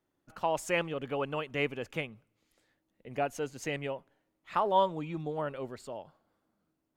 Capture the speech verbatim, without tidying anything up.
calls Samuel to go anoint David as king. And God says to Samuel, how long will you mourn over Saul?